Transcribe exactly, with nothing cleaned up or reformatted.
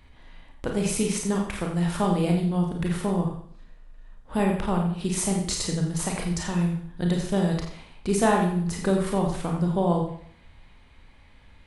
But they ceased not from their folly any more than before. Whereupon he sent to them a second time, and a third, desiring them to go forth from the hall.